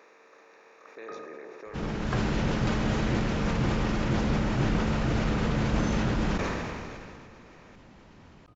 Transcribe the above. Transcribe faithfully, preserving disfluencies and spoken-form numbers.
Es director.